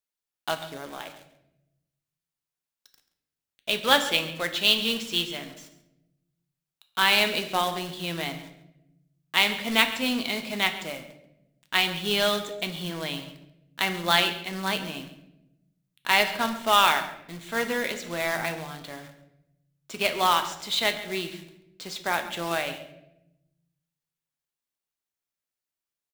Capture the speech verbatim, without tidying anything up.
of your life. A blessing for changing seasons. I am evolving human. I am connecting and connected. I am healed and healing. I am light and lightning. I have come far, and further is where I wander. To get lost, to shed grief, to sprout joy.